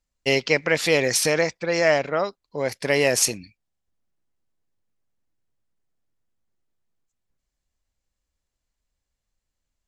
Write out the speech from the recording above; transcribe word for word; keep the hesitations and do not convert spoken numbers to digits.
Eh, ¿qué prefieres, ser estrella de rock o estrella de cine?